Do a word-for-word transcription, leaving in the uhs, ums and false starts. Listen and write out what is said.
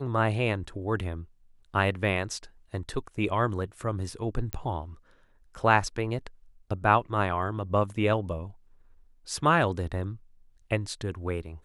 my hand toward him. I advanced and took the armlet from his open palm, clasping it about my arm above the elbow, smiled at him, and stood waiting.